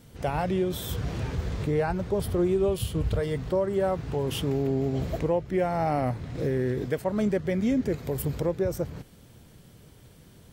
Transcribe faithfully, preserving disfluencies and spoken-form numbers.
que han construido su trayectoria por su propia, eh, de forma independiente, por sus propias